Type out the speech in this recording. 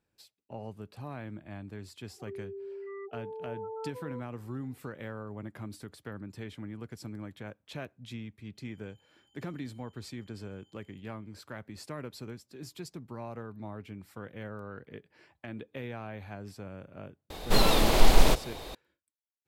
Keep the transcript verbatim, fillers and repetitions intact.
all the time, and there's just like a, a a different amount of room for error when it comes to experimentation. When you look at something like Chat, Chat G P T, the the company is more perceived as a like a young, scrappy startup, so there's it's just a broader margin for error, it, and A I has a, a